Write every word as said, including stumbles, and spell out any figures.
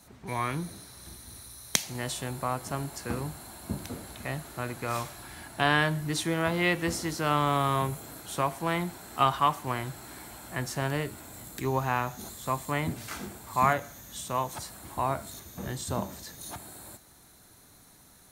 one, nation bottom two. Okay, let it go. And this ring right here, this is um soft lane, a uh, half lane, and turn it. You will have soft lane, hard, soft, hard, and soft.